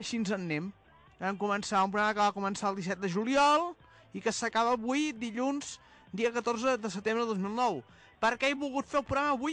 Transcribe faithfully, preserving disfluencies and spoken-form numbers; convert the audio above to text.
Així ens en anem. Vam començar un programa que va començar el disset de juliol i que s'acaba avui, dilluns, dia catorze de setembre de dos mil nou. Per què he volgut fer el programa avui?